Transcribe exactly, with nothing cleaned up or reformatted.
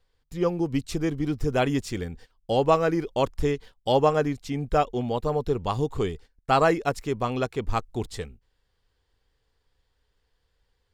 ত্রিঅঙ্গ বিচ্ছেদের বিরুদ্ধে দাঁড়িয়েছিলেন, অবাঙালির অর্থে অবাঙালির চিন্তা ও মতামতের বাহক হয়ে তারাই আজকে বাংলাকে ভাগ করছেন